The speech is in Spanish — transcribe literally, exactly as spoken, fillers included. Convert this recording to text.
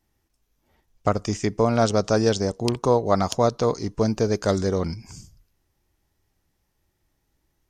Participó en las batallas de Aculco, Guanajuato y Puente de Calderón.